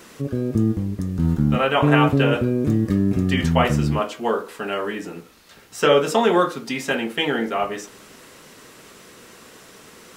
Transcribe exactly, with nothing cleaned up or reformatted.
Then I don't have to do twice as much work for no reason. So this only works with descending fingerings, obviously.